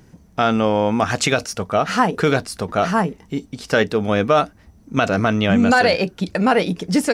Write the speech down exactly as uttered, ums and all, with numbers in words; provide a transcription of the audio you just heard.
あの、まあ、はちがつとか、はい、くがつとか、はい、行きたいと思えばまだ間に合います。まだ行き、まだ行き、実